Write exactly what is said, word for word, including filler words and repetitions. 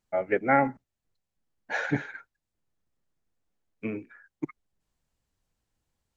ở Việt Nam. Ừ.